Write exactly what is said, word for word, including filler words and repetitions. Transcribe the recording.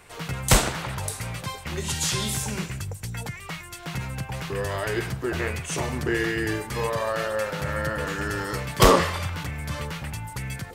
Nicht schießen. Ja, ich bin ein Zombie.